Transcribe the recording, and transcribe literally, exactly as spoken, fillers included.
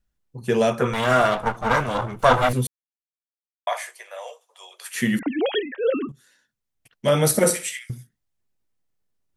Porque lá também a procura é enorme. Talvez não acho que não, do, do time. Mas, mas qual é o seu time?